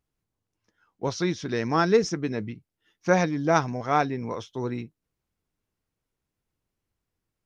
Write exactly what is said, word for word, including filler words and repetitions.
وصي سليمان ليس بنبي، فهل الله مغال وأسطوري؟